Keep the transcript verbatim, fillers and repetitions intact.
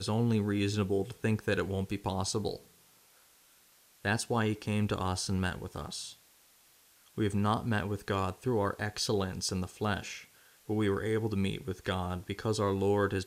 is only reasonable to think that it won't be possible. That's why he came to us and met with us. We have not met with God through our excellence in the flesh, but we were able to meet with God because our Lord has